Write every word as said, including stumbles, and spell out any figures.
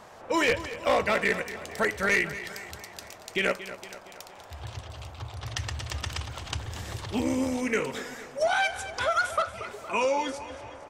Oh yeah! Oh goddamn it! Freight train! Get up! Ooh no! What? How the fuck? Oh!